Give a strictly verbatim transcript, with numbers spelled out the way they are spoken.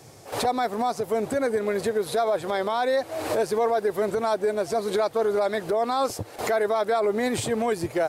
Cea mai frumoasă fântână din municipiul Suceava și mai mare este vorba de fântâna din sensul giratoriu de la McDonald's, care va avea lumini și muzică.